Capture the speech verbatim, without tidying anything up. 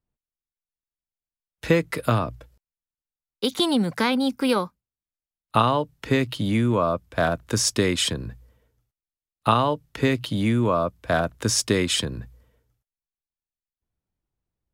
pick up. 駅に迎えに行くよ。I'll pick you up at the station. I'll pick you up at the station.